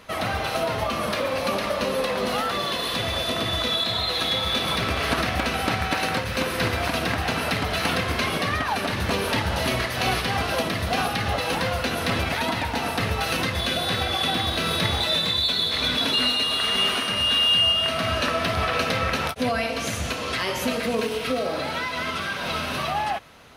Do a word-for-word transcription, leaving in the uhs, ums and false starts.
Points at Singapore four.